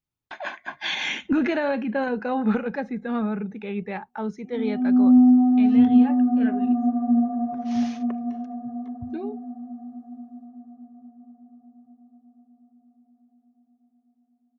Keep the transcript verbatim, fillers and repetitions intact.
Guk erabakita daukagu borroka sistema barrutik egitea, auzitegietako elegiak erabiliz.